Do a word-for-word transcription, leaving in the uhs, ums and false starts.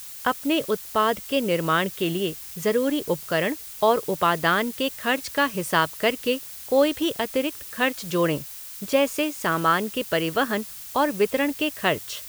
अपने उत्पाद के निर्माण के लिए ज़रूरी उपकरण और उपादान के खर्च का हिसाब करके कोई भी अतिरिक्त खर्च जोड़ें, जैसे सामान के परिवहन और वितरण के खर्च।